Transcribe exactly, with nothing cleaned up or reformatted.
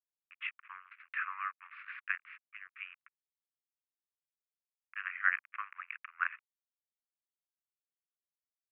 It involves tolerable suspense intervened. Then I heard it fumbling at the latch.